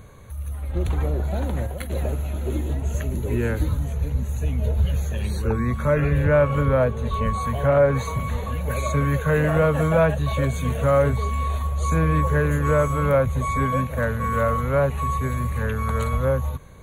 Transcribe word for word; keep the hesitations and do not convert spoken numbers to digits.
Yeah. So we can't remember that because so we can't remember that because so we can't remember that so we can't remember that so we can't remember that.